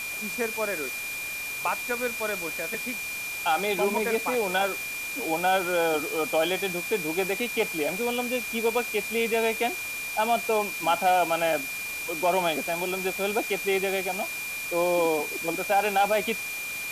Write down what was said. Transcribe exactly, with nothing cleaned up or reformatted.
কিসের পরে রয়েছে? বাথটবের পরে বসে আছে। ঠিক আমি রুমে গেছি, ওনার ওনার টয়লেটে ঢুকতে ঢুকে দেখি কেটলি। আমি বললাম যে কি বাবা কেটলি এই জায়গায় কেন? আমার তো মাথা মানে গরম হয়ে গেছে। আমি বললাম যে সোহেল ভাই কেটলি এই জায়গায় কেন? তো বলতেছে আরে না ভাই কি